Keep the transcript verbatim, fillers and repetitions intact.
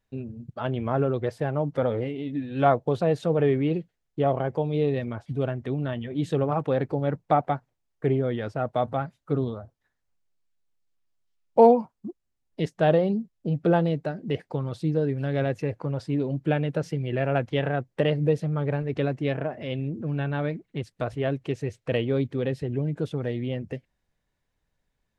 mm, animal o lo que sea, ¿no? Pero eh, la cosa es sobrevivir y ahorrar comida y demás durante un año. Y solo vas a poder comer papa criolla, o sea, papa cruda. O estar en un planeta desconocido, de una galaxia desconocida, un planeta similar a la Tierra, tres veces más grande que la Tierra, en una nave espacial que se estrelló y tú eres el único sobreviviente.